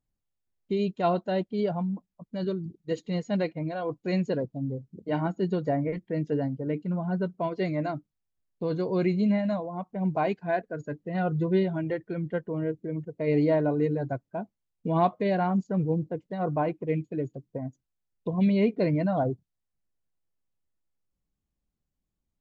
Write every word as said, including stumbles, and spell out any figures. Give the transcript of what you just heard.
कि क्या होता है कि हम अपना जो डेस्टिनेशन रखेंगे ना वो ट्रेन से रखेंगे। यहाँ से जो जाएंगे ट्रेन से जाएंगे, लेकिन वहां जब पहुंचेंगे ना तो जो ओरिजिन है ना वहाँ पे हम बाइक हायर कर सकते हैं, और जो भी hundred kilometre two hundred kilometre का एरिया है लेह लद्दाख का, वहाँ पे आराम से हम घूम सकते हैं और बाइक रेंट पे ले सकते हैं। तो हम यही करेंगे ना भाई।